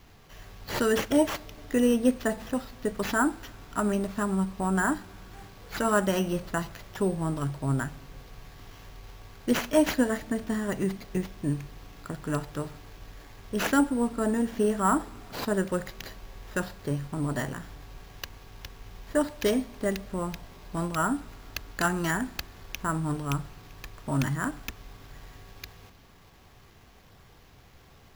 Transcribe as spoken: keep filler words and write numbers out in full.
Så hvis jeg skulle gitt vekk førti prosent av mine fem hundre kroner, så hadde jeg gitt vekk to hundre kroner. Hvis jeg skulle regne dette her ut uten kalkulator, i stedet for å bruke null komma fire, så hadde jeg brukt førti hundredeler. førti delt på hundre ganger fem hundre kroner her.